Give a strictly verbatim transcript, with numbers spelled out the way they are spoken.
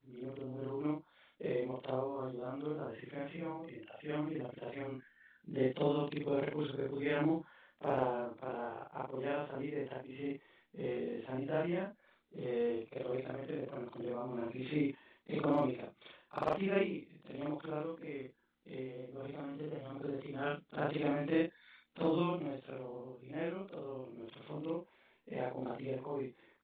Minuto número uno eh, hemos estado ayudando en la descifración, orientación y la aplicación de todo tipo de recursos que pudiéramos para, para apoyar a salir de esta crisis eh, sanitaria, eh, que lógicamente después nos conllevamos a una crisis económica. A partir de ahí teníamos claro que eh, lógicamente teníamos que destinar prácticamente todo nuestro dinero, todo nuestro fondo eh, a combatir el COVID.